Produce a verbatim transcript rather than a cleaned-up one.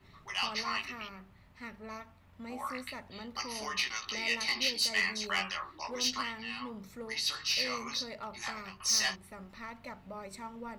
ขอลาค่ะหากรักไม่ซื่อสัตย์มั่นคงและรักเดียวใจเดียวรวมทั้งหนุ่มฟลุ๊กเองเคยออกปากผ่านสัมภาษณ์กับบอยช่องวัน